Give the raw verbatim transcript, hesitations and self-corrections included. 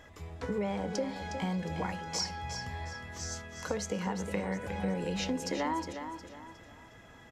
red, and white. Of course, they have var variations to that.